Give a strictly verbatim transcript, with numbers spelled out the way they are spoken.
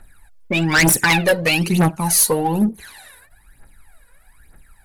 Sim, mas ainda bem que já passou.